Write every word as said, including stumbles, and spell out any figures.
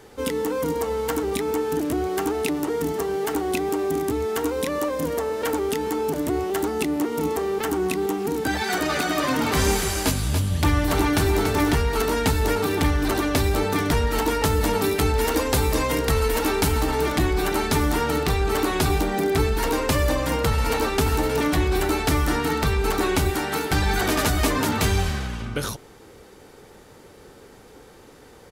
بخ...